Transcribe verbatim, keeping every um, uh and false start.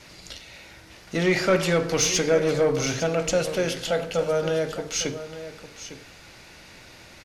Jeżeli chodzi o postrzeganie Wałbrzycha, no często jest traktowane jako przy